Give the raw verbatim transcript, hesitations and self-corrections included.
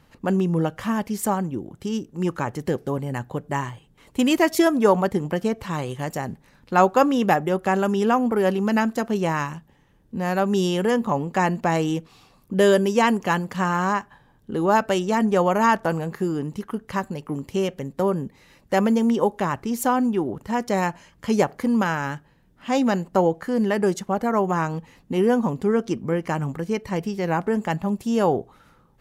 มันมีมูลค่าที่ซ่อนอยู่ที่มีโอกาสจะเติบโตในอนาคตได้ทีนี้ถ้าเชื่อมโยงมาถึงประเทศไทยค่ะอาจารย์เราก็มีแบบเดียวกันเรามีล่องเรือริมแม่น้ำเจ้าพระยานะเรามีเรื่องของการไปเดินในย่านการค้าหรือว่าไปย่านเยาวราชตอนกลางคืนที่คึกคักในกรุงเทพเป็นต้นแต่มันยังมีโอกาสที่ซ่อนอยู่ถ้าจะขยับขึ้นมาให้มันโตขึ้นและโดยเฉพาะถ้าเราวางในเรื่องของธุรกิจบริการของประเทศไทยที่จะรับเรื่องการท่องเที่ยว